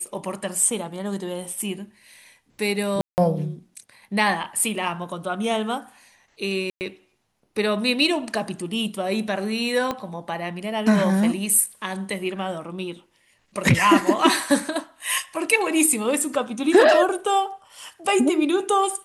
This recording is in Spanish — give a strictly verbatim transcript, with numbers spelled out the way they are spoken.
o por tercera, mirá lo que te voy a decir. Pero mm, Wow. nada, sí, la amo con toda mi alma. Eh, pero me miro un capitulito ahí perdido como para mirar algo Ajá. feliz antes de irme a dormir. Porque la amo. Porque es buenísimo. Es un capitulito corto, veinte minutos